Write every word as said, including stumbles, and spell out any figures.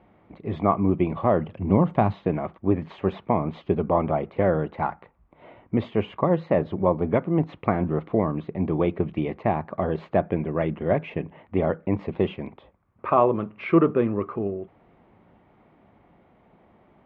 is not moving hard nor fast enough with its response to the Bondi terror attack. Mister Scar says while the government's planned reforms in the wake of the attack are a step in the right direction, they are insufficient. Parliament should have been recalled.